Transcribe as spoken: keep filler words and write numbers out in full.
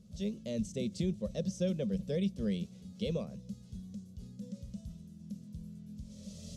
And stay tuned for episode number thirty-three. Game on.